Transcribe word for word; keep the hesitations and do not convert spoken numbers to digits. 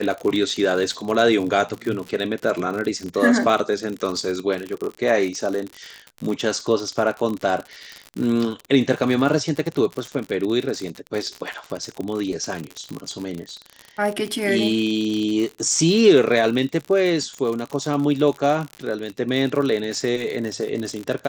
la curiosidad es como la de un gato que uno quiere meter la nariz en todas partes, entonces bueno, yo creo que ahí salen muchas cosas para contar. Mm, el intercambio más reciente que tuve pues fue en Perú y reciente pues bueno, fue hace como diez años más o menos. Ay, qué chévere. Y sí, realmente pues fue una cosa muy loca, realmente me enrolé en ese, en ese, en ese intercambio.